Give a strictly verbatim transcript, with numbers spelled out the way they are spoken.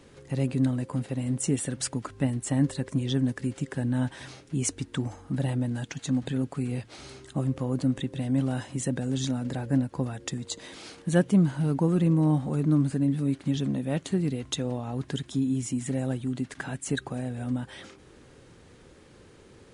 regionalne konferencije Srpskog Pen centra Književna kritika na ispitu vremena. Čućemo prilog koji je ovim povodom pripremila i zabeležila Dragana Kovačević. Zatim govorimo o jednom zanimljivoj književnoj večeri. Reč je o autorki iz Izraela Judit Kacir, koja je veoma